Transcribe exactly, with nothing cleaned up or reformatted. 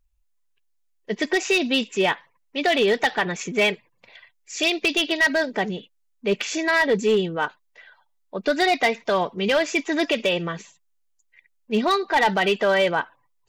美しいビーチや緑豊かな自然、神秘的な文化に歴史のある寺院は、訪れた人を魅了し続けています。日本からバリ島へは